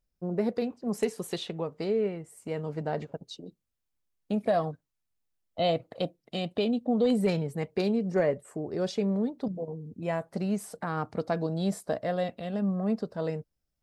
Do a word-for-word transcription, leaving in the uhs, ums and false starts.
Então, de repente, não sei se você chegou a ver, se é novidade para ti. Então, é, é, é Penny com dois N's, né? Penny Dreadful. Eu achei muito bom. E a atriz, a protagonista, ela é, ela é muito talentosa.